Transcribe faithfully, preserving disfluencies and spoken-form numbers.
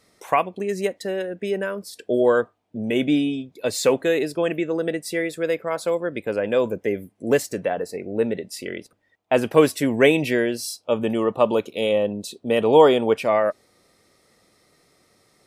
probably is yet to be announced, or maybe Ahsoka is going to be the limited series where they cross over, because I know that they've listed that as a limited series. As opposed to Rangers of the New Republic and Mandalorian, which are